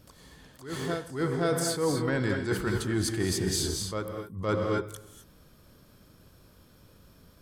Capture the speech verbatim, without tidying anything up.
We've had, we've had so many different use cases, but, but, but